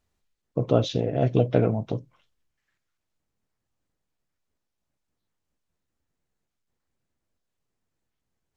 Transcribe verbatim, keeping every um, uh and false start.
কত আসে? এক লাখ টাকার মতো।